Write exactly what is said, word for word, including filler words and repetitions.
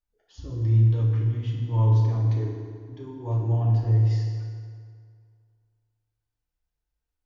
So the indoctrination boils down to do what one says.